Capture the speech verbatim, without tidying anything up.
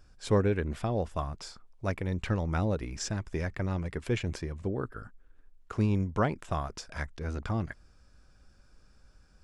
Sordid and foul thoughts, like an internal malady, sap the economic efficiency of the worker. Clean, bright thoughts act as a tonic.